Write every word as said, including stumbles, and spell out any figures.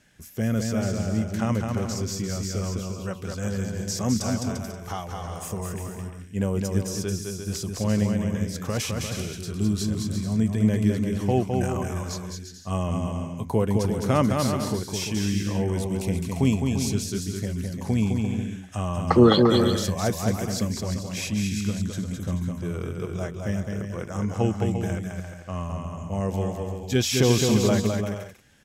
fantasize and read comic books to see ourselves represented in some type of power or authority. You know, it's, it's, it's, it's disappointing and it's crushing to, to lose him. The only thing that gives me hope now is, um, according to the comics, of course, Shuri always became queen. His sister became queen. Um, Correct. So I think at some point she's going to become the, the Black Panther. But I'm hoping that um, Marvel just shows some Black